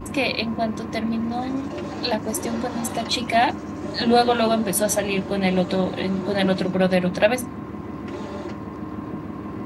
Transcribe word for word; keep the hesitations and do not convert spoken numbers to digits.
Es que en cuanto terminó la cuestión con esta chica, luego, luego empezó a salir con el otro, en- con el otro brother otra vez.